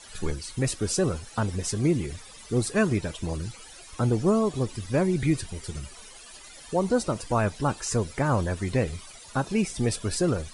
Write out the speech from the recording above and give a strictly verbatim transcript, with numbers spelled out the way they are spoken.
twins Miss Priscilla and Miss Amelia, rose early that morning, and the world looked very beautiful to them. One does not buy a black silk gown every day. At least Miss Priscilla